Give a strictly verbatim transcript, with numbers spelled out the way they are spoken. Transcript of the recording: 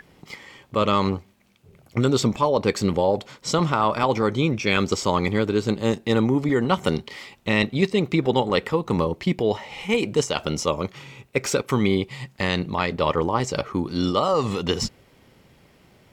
But um, and then there's some politics involved. Somehow Al Jardine jams a song in here that isn't in, in a movie or nothing. And you think people don't like Kokomo. People hate this effing song, except for me and my daughter Liza, who love this